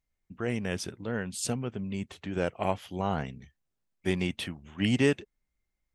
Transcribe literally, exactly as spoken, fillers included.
brain as it learns, some of them need to do that offline. They need to read it